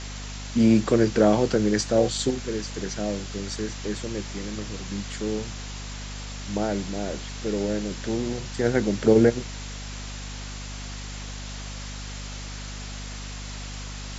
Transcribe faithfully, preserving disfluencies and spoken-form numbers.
Y con el trabajo también he estado súper estresado, entonces eso me tiene, mejor dicho, mal, mal. Pero bueno, ¿tú tienes algún problema?